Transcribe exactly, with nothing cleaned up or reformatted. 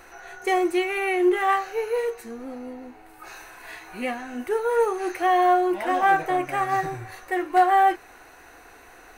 Janji indah itu yang dulu kau katakan terbagi.